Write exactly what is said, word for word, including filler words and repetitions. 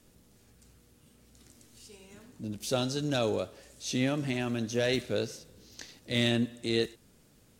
Shem. The sons of Noah, Shem, Ham, and Japheth. And it